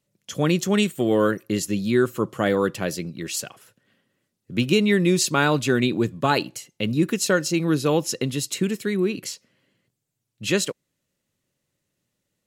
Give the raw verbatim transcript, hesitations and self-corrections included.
twenty twenty-four is the year for prioritizing yourself. Begin your new smile journey with Byte, and you could start seeing results in just two to three weeks. Just